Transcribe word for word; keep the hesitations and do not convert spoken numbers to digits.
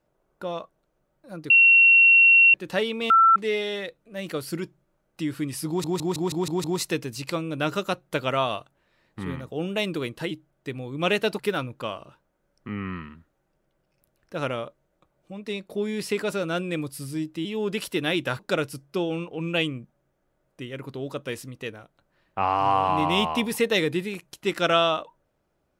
がなんていうか対面で何かをするっていう風に過ごし過ごし過ごし過ごし過ごしてた時間が長かったから、うん、そういうなんかオンラインとかに入ってもう生まれた時なのか、うん、だから本当にこういう生活が何年も続いて利用できてないだからずっとオン、オンラインでやること多かったですみたいな、あ、ね、ネイティブ世代が出てきてから